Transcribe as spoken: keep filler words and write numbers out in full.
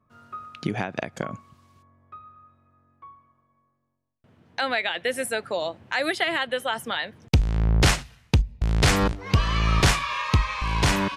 You have echo. Oh my god, this is so cool. I wish I had this last month.